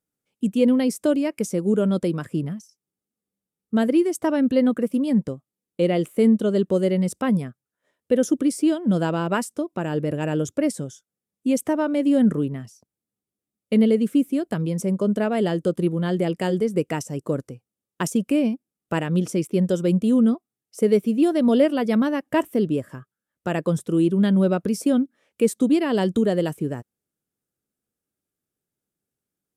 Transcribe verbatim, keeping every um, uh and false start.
Y tiene una historia que seguro no te imaginas. Madrid estaba en pleno crecimiento, era el centro del poder en España, pero su prisión no daba abasto para albergar a los presos, y estaba medio en ruinas. En el edificio también se encontraba el Alto Tribunal de Alcaldes de Casa y Corte. Así que, para mil seiscientos veintiuno, se decidió demoler la llamada Cárcel Vieja, para construir una nueva prisión que estuviera a la altura de la ciudad.